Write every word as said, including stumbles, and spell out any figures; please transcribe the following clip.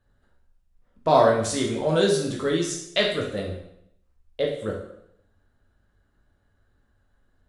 Barring receiving honours and degrees, everything. Every.